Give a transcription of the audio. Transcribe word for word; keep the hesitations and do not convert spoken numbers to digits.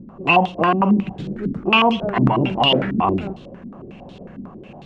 Um, um, um, um, um, um.